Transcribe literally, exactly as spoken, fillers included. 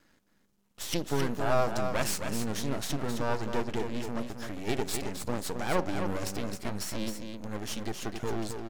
super involved in wrestling. You know, she's not super involved in W W E from like a creative standpoint, so that'll be interesting to kind of see whenever she dips her toes